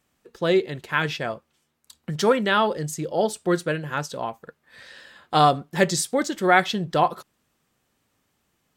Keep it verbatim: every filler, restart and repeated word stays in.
play, and cash out. Join now and see all sports betting has to offer. Um, head to sports interaction dot com.